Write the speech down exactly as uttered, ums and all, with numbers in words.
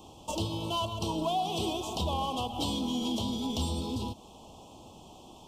Not the way it's gonna be.